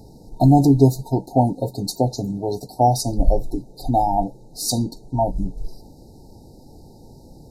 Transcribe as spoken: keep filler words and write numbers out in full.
Another difficult point of construction was the crossing of the canal Saint Martin.